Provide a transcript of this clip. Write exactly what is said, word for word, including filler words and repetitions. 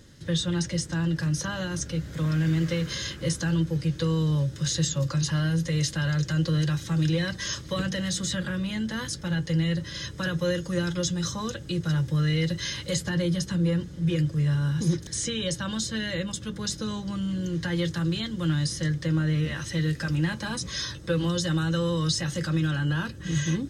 Personas que están cansadas, que probablemente están un poquito, pues eso, cansadas de estar al tanto de la familiar, puedan tener sus herramientas para tener, para poder cuidarlos mejor y para poder estar ellas también bien cuidadas. Sí, estamos, eh, hemos propuesto un taller también, bueno, es el tema de hacer caminatas, lo hemos llamado Se hace camino al andar. Uh-huh.